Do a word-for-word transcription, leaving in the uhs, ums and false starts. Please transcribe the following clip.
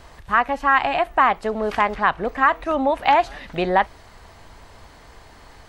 ภาคชา เอ เอฟ แปด จูงมือแฟนคลับลูกค้า True Move Edge บินลัด